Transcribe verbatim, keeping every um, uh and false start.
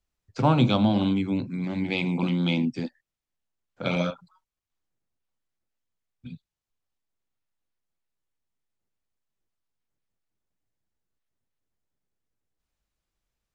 Elettronica, mo non mi, non mi vengono in mente. Eh,